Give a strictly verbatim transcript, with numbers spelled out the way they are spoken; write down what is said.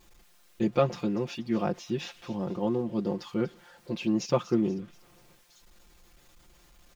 Les peintres non figuratifs, pour un grand nombre d'entre eux, ont une histoire commune.